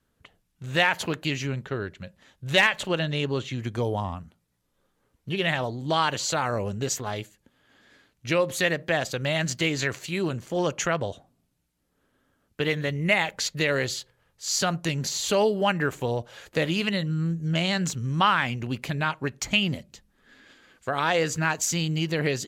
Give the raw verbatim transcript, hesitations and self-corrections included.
That's what gives you encouragement. That's what enables you to go on. You're going to have a lot of sorrow in this life. Job said it best, a man's days are few and full of trouble. But in the next, there is something so wonderful that even in man's mind, we cannot retain it. For eye has not seen, neither has